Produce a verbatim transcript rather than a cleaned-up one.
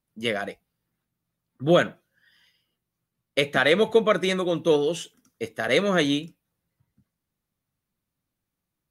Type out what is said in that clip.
llegaré. Bueno, estaremos compartiendo con todos, estaremos allí.